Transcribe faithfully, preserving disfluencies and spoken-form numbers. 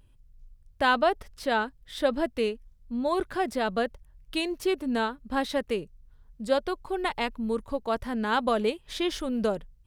তাবৎ চা শোভতে মূর্খঃ যাবৎ কিঞ্চিদ ন ভাষতে, যতক্ষণ না এক মূর্খ কথা না বলে সে সুন্দর।